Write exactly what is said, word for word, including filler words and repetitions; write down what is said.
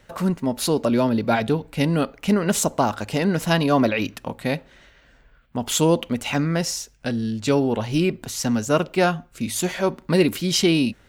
كنت مبسوط اليوم اللي بعده، كأنه كأنه نفس الطاقة، كأنه ثاني يوم العيد. أوكي مبسوط متحمس، الجو رهيب، السما زرقاء، في سحب، ما أدري في شيء